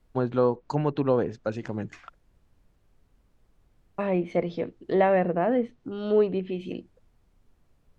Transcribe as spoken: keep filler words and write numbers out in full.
¿Cómo es lo, cómo tú lo ves, básicamente? Ay, Sergio, la verdad es muy difícil.